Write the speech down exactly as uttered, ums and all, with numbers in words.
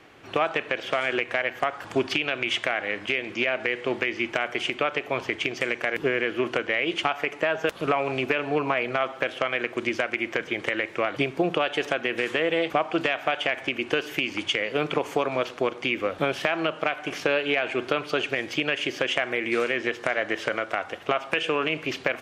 Toate persoanele care fac puțină mișcare, gen diabet, obezitate și toate consecințele care rezultă de aici, afectează la un nivel mult mai înalt persoanele cu dizabilități intelectuale. Din punctul acesta de vedere, faptul de a face activități fizice într-o formă sportivă înseamnă practic să îi ajutăm să-și mențină și să-și amelioreze starea de sănătate. La Special Olympics